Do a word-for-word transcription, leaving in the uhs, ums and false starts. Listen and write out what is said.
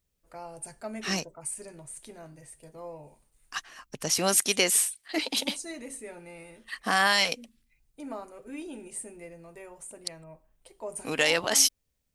とか雑貨巡はい。りとかするの好きなんですけど、私も好きです。楽しいですよね。はい。今、あの、ウィーンに住んでるので、オーストリアの、結構雑貨屋さん、羨ましい。